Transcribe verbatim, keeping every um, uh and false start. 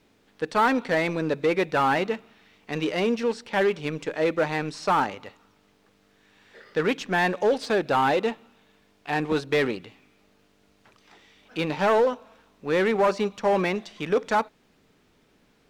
The time came when the beggar died, and the angels carried him to Abraham's side. The rich man also died and was buried. In hell, where he was in torment, he looked up